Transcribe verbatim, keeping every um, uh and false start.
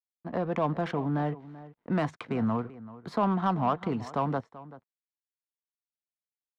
över de personer, mest kvinnor, som han har tillstånd att